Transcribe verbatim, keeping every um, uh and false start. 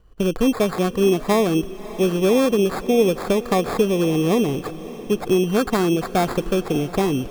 for the Princess Jacqueline of Holland was reared in the school of so-called chivalry and romance, which in her time was fast approaching its end.